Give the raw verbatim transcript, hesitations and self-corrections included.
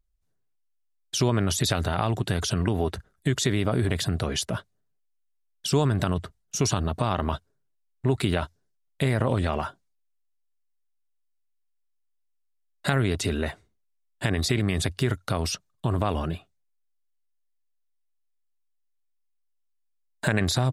Suomennos sisältää alkuteoksen luvut yksi yhdeksäntoista. Suomentanut Susanna Paarma. Lukija Eero Ojala. Harrietille. Hänen silmiensä kirkkaus on valoni. Hänen